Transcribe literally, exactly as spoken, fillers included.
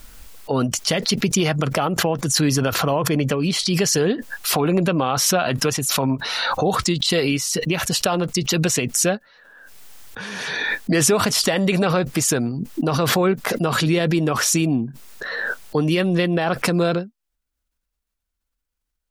Und ChatGPT hat mir geantwortet zu unserer Frage, wenn ich da einsteigen soll, folgendermaßen, du hast jetzt vom Hochdeutschen ins leichte Standarddeutsch übersetzen. Wir suchen ständig nach etwas, nach Erfolg, nach Liebe, nach Sinn. Und irgendwann merken wir,